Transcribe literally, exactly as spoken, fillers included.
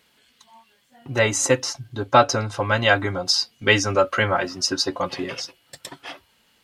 They set the pattern for many arguments based on that premise in subsequent years.